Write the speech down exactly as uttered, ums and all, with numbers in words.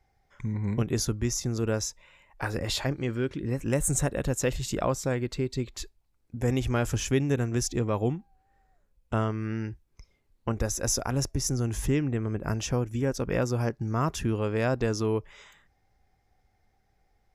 mhm. und ist so ein bisschen so, dass, also er scheint mir wirklich, letztens hat er tatsächlich die Aussage getätigt, wenn ich mal verschwinde, dann wisst ihr warum. Ähm, und das ist so alles ein bisschen so ein Film, den man mit anschaut, wie als ob er so halt ein Märtyrer wäre, der so